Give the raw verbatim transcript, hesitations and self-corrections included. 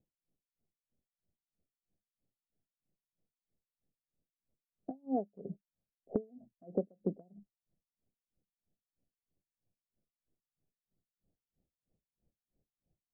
Ah, okey. Sí, hay que practicar.